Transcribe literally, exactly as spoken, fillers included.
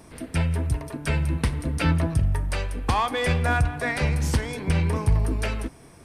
I'm in that thing.